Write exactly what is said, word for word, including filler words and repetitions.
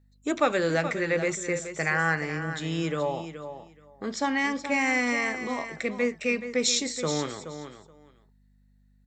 Io poi vedo anche delle bestie strane in giro. Non so neanche, boh, che, be- che pesci sono.